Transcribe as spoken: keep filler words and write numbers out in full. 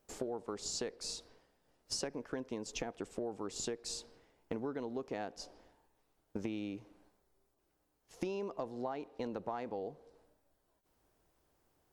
four, verse six. Second Corinthians chapter four, verse six. And we're going to look at the theme of light in the Bible